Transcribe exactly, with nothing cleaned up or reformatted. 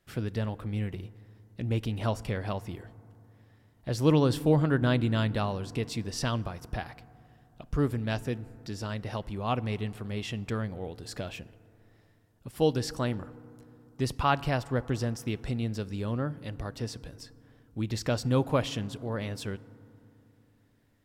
for the dental community and making healthcare healthier. As little as four hundred ninety-nine dollars gets you the SoundBites pack, a proven method designed to help you automate information during oral discussion. A full disclaimer, this podcast represents the opinions of the owner and participants. We discuss no questions or answers